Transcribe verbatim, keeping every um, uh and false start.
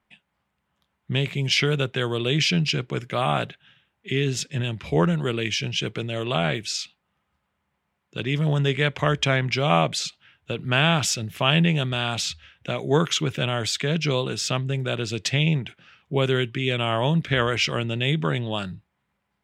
making sure that their relationship with God is an important relationship in their lives. That even when they get part-time jobs, that Mass and finding a Mass that works within our schedule is something that is attained, whether it be in our own parish or in the neighboring one.